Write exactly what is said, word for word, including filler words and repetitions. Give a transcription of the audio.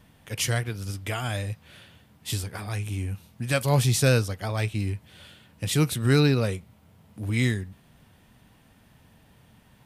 attracted to this guy. She's like, I like you. That's all she says, like, I like you. And she looks really, like, weird.